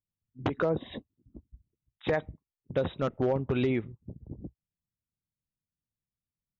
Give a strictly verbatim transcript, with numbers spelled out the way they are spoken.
Because Jack does not want to leave.